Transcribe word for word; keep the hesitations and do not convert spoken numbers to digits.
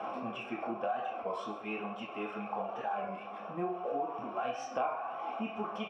Com dificuldade posso ver onde devo encontrar-me. Meu corpo lá está. E por que